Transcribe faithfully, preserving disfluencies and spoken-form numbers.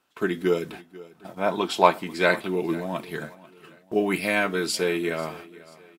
pretty good. Uh, that looks like exactly what we want here. What we have is a uh,